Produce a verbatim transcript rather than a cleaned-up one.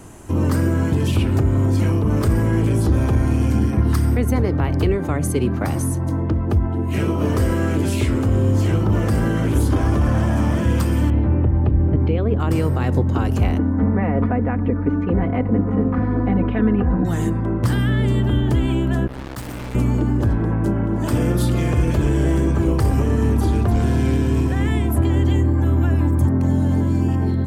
Presented by InterVarsity Press. Your word is truth, your word is life. A daily audio Bible podcast read by Doctor Christina Edmondson and Ekemini Uwan. Let's get in the word today. Let's get in the word today.